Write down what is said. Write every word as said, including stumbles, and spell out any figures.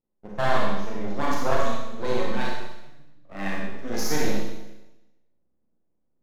the following. He was once walking late at night and through the city,